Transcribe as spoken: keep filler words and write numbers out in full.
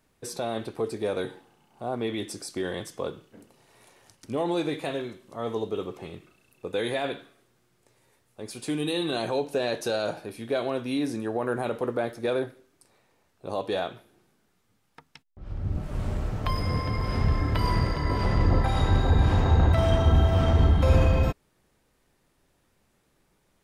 It's time to put together. Uh, maybe it's experience, but normally they kind of are a little bit of a pain. But there you have it. Thanks for tuning in, and I hope that uh, if you've got one of these and you're wondering how to put it back together, it'll help you out.